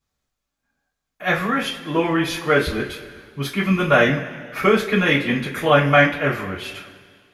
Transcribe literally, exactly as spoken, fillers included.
Everest Laurie Skreslet was given the name "first Canadian to climb Mount Everest".